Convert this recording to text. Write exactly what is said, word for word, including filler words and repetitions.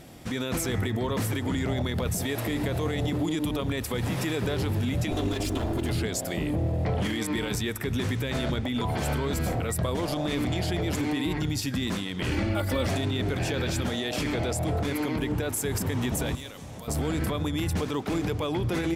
Комбинация приборов с регулируемой подсветкой, которая не будет утомлять водителя даже в длительном ночном путешествии. ю эс би-розетка для питания мобильных устройств, расположенная в нише между передними сидениями. Охлаждение перчаточного ящика, доступное в комплектациях с кондиционером, позволит вам иметь под рукой до полутора литров